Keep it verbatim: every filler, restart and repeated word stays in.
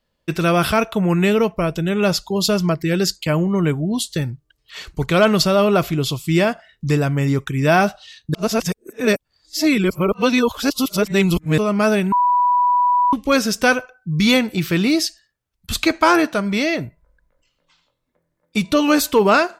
de trabajar como negro para tener las cosas materiales que a uno le gusten. Porque ahora nos ha dado la filosofía de la mediocridad. Sí, le digo, toda madre, no. Tú puedes estar bien y feliz, pues qué padre también. Y todo esto va